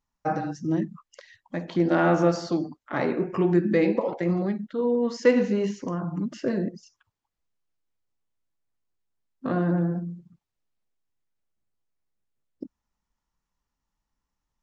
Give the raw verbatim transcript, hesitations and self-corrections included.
né? Aqui na Asa Sul. Aí o clube é bem bom, tem muito serviço lá, muito serviço. Ah,